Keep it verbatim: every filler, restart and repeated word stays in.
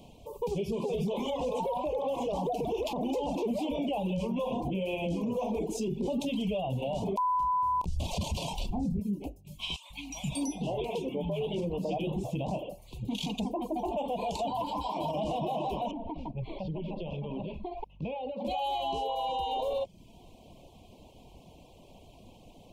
계속 계속 부수는 게 아니라 물론 예 누르라고 했지 선택이가 아니야. 아니 느린데? 너 빨리 이거 날려주시라. 지고 싶지 않은가 보지? 네 안녕하세요.